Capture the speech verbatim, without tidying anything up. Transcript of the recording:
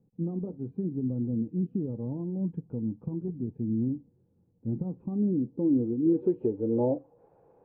number the same man is here around to come conquer the thing. Then that's honey, don't you? We need to check it now.